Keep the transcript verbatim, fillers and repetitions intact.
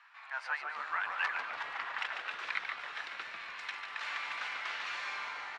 That's how you do it right there.